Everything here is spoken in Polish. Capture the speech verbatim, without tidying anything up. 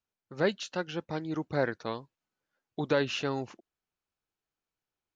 "Wejdź także pani Ruperto, udaj się w